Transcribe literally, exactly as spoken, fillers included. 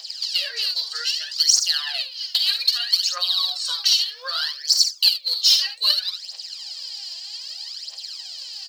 variable version of this guy, and every time the draw function runs, it will check whether